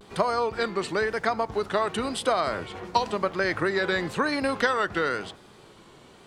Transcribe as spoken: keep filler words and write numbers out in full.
toiled endlessly to come up with cartoon stars, ultimately creating three new characters.